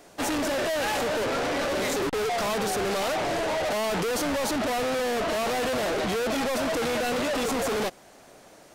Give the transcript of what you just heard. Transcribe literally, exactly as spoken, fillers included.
కాదు సినిమా దేశం కోసం పోరాడిన యోధుల కోసం తెలియడానికి తీసిన సినిమా.